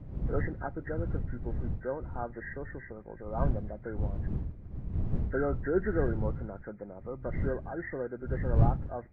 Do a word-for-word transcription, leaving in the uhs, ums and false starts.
There's an epidemic of people who don't have the social circles around them that they want. They are digitally more connected than ever, but feel isolated because of a lack of